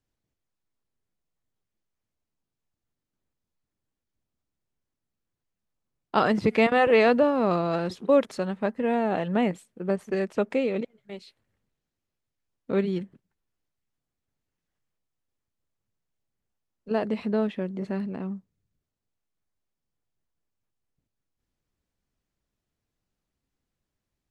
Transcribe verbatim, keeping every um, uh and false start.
اه انت في كامل رياضة سبورتس، انا فاكرة الماس، بس اتس اوكي قولي ماشي. قولي. لا دي حداشر، دي سهلة اوي.